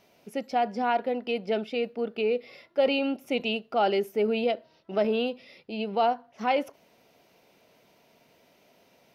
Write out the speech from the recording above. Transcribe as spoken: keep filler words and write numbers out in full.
शिक्षा झारखंड के जमशेदपुर के करीम सिटी कॉलेज से हुई है। वहीं वह हाई